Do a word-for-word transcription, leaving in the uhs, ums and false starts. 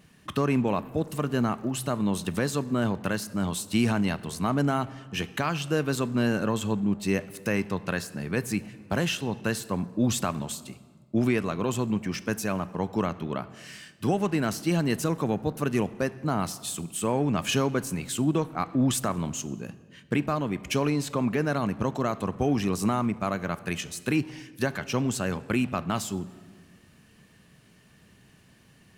ktorým bola potvrdená ústavnosť väzobného trestného stíhania. To znamená, že každé väzobné rozhodnutie v tejto trestnej veci prešlo testom ústavnosti. Uviedla k rozhodnutiu špeciálna prokuratúra. Dôvody na stíhanie celkovo potvrdilo pätnásť sudcov na všeobecných súdoch a ústavnom súde. Pri pánovi Pčolínskom generálny prokurátor použil známy paragraf tri šesť tri, vďaka čomu sa jeho prípad na súd